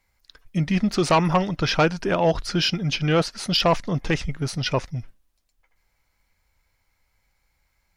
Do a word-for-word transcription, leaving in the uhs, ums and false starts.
In diesem Zusammenhang unterscheidet er auch zwischen Ingenieurswissenschaften und Technikwissenschaften.